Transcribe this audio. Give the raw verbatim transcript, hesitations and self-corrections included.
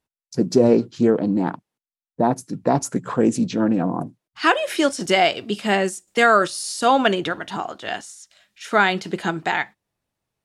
today, here and now. That's the, that's the crazy journey I'm on. How do you feel today? Because there are so many dermatologists trying to become better.